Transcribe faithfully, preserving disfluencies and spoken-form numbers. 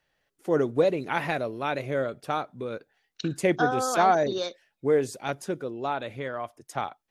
for the wedding, I had a lot of hair up top, but he tapered oh, the side, whereas I took a lot of hair off the top.